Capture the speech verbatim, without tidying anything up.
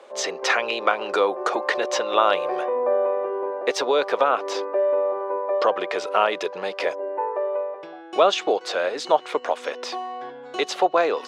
It's in tangy mango, coconut and lime. It's a work of art. Probably because I didn't make it. Welsh Water is not for profit. It's for Wales.